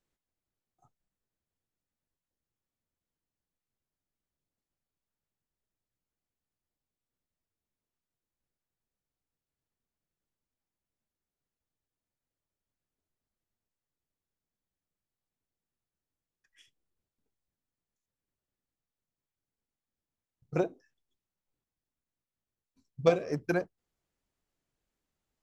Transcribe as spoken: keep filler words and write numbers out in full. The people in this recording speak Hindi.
पर पर इतने